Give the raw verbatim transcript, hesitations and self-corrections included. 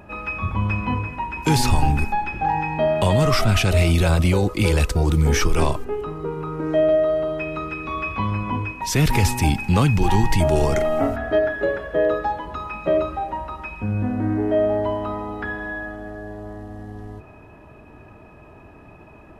Összhang. A Marosvásárhelyi Rádió életmód műsora. Szerkeszti Nagybodó Tibor.